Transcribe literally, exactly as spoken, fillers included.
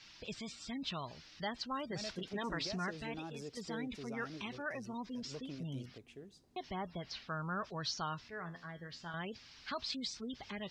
is essential. That's why the Sleep Number Smart Bed is designed for your ever-evolving sleep needs. A bed that's firmer or softer on either side helps you sleep at a